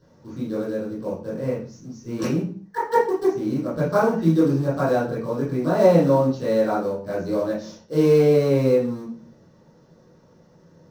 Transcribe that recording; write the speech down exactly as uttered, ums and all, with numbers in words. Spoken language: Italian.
un figlio a vedere Harry Potter? Eh, sì, sì, ma per fare un figlio bisogna fare altre cose prima e non c'era l'occasione. E